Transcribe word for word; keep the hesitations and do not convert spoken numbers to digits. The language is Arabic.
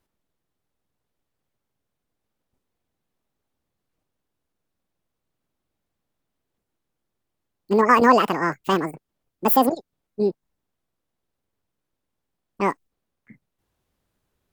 ان هو اه ان هو اللي قتله، اه فاهم قصدك. بس يا زميلي. مم. اه